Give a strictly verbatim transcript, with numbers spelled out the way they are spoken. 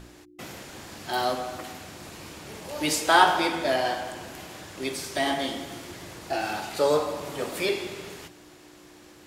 Uh, we start with uh, with standing. Uh, so your feet